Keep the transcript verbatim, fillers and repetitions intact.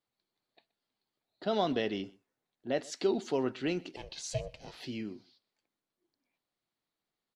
Come on, Betty, let's go for a drink and sing a few.